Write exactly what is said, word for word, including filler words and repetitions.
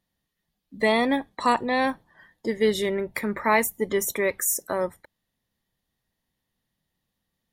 Then Patna division comprised the districts of